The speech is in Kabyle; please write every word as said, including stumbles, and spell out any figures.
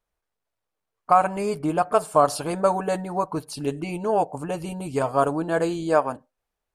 Qqaren-iyi-d ilaq ad farṣeɣ imawlan-iw akked tlelli-inu uqbel ad inigeɣ ɣer win ara iyi-yaɣen.